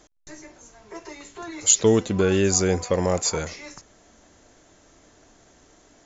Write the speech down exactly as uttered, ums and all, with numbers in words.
что у тебя есть за информация